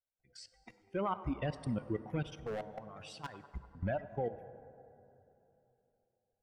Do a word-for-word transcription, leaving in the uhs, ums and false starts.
Fill out the estimate request form on our site, medical